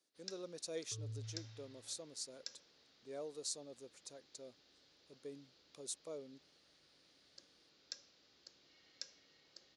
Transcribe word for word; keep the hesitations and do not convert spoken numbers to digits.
In the limitation of the Dukedom of Somerset, the elder son of the Protector had been postponed